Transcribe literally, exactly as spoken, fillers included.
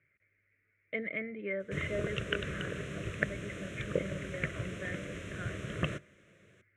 In India, the show is broadcast approximately Central India on various times.